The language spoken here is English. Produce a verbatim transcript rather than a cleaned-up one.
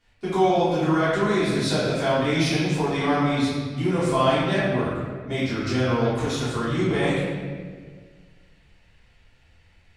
The goal of the Directory is to set the foundation for the Army's unified network. Major General Christopher Eubank